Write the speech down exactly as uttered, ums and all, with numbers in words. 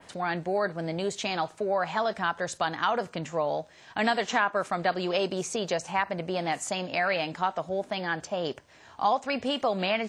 were on board when the News Channel four helicopter spun out of control. Another chopper from W A B C just happened to be in that same area and caught the whole thing on tape. All three people managed